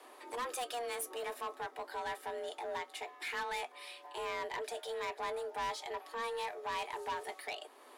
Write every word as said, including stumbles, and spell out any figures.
Then I'm taking this beautiful purple color from the Electric palette, and I'm taking my blending brush and applying it right above the crease.